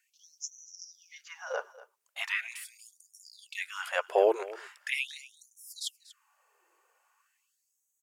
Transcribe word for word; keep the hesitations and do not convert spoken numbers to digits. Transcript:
Et andet udviklet rapporten